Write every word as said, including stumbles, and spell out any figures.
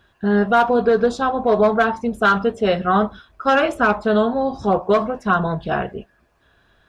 و با داداشم و بابام رفتیم سمت تهران، کارای ثبت نام و خوابگاه رو تمام کردیم.